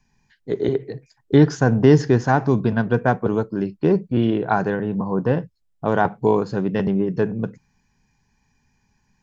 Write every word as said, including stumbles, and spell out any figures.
ए, ए, एक संदेश के साथ वो विनम्रता पूर्वक लिख के कि आदरणीय महोदय और आपको सविनय निवेदन,